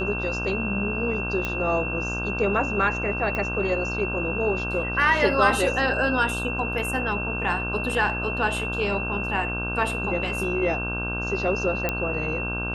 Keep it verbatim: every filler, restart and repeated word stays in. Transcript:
Just tem muitos novos. E tem umas máscaras, aquela que as coreanas ficam no rosto. Ah, eu não, acho, eu, eu não acho que compensa não comprar. Ou tu, já, ou tu acha que é o contrário? Tu acha que compensa? Minha filha, você já usou as da Coreia?